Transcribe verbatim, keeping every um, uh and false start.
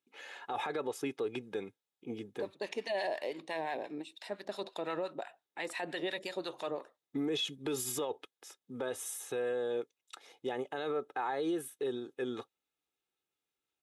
او حاجه بسيطه جدا جدا. طب ده كده انت مش بتحب تاخد قرارات بقى، عايز حد غيرك ياخد القرار. مش بالظبط، بس آه، يعني انا ببقى عايز ال... ال...